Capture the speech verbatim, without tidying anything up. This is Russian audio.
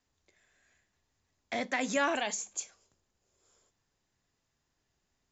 это ярость